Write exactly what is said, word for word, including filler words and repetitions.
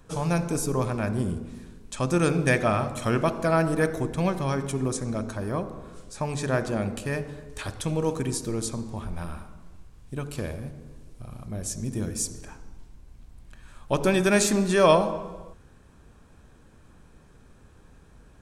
선한 뜻으로 하나니 저들은 내가 결박당한 일에 고통을 더할 줄로 생각하여 성실하지 않게 다툼으로 그리스도를 선포하나. 이렇게 말씀이 되어 있습니다. 어떤 이들은 심지어